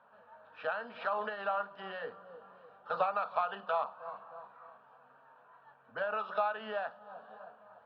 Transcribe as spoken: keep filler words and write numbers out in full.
शहनशाह ने ऐलान किए, खजाना खाली था, बेरोजगारी है,